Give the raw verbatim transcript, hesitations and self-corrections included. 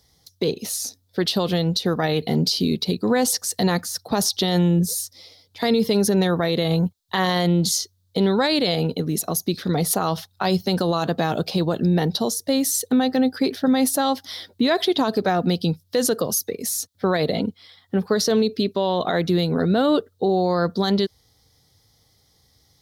space for children to write and to take risks and ask questions, try new things in their writing. And in writing, at least I'll speak for myself, I think a lot about, okay, what mental space am I going to create for myself? But you actually talk about making physical space for writing. And of course, so many people are doing remote or blended